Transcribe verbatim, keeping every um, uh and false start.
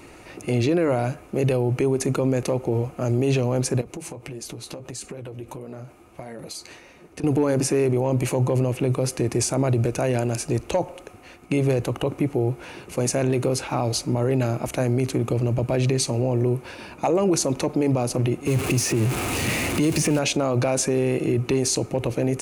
In general, may they obey what the government talk and measure when they put for place to stop the spread of the coronavirus. Tinubu when say we want before governor of Lagos State, is some of the better and as they talked, give uh, talk talk people for inside Lagos House, Marina, after I meet with Governor Babajide Sanwo-Olu, along with some top members of the A P C. The A P C National guy say they in support of anything